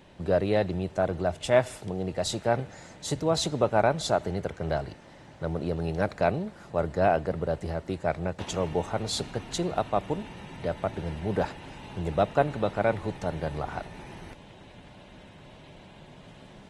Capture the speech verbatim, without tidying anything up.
Bulgaria Dimitar Glavchev mengindikasikan situasi kebakaran saat ini terkendali. Namun ia mengingatkan warga agar berhati-hati karena kecerobohan sekecil apapun dapat dengan mudah menyebabkan kebakaran hutan dan lahan.